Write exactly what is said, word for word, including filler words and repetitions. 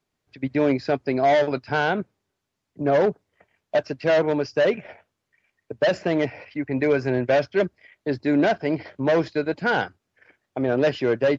to be doing something all the time. No, that's a terrible mistake. The best thing you can do as an investor is do nothing most of the time. I mean, unless you're a day